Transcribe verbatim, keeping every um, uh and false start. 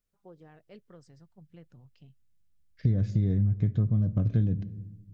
apoyar el proceso completo, ok. Sí, así es, más que todo con la parte eléctrica.